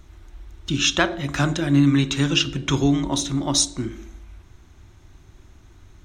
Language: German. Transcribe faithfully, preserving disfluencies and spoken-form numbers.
Die Stadt erkannte eine militärische Bedrohung aus dem Osten.